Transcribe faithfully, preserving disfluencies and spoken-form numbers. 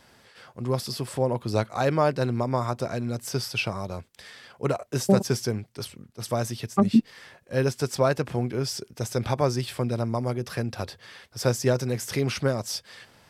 Und du hast es so vorhin auch gesagt, einmal, deine Mama hatte eine narzisstische Ader. Oder ist Narzisstin, das, das weiß ich jetzt nicht. Äh, das, der zweite Punkt ist, dass dein Papa sich von deiner Mama getrennt hat. Das heißt, sie hatte einen extremen Schmerz.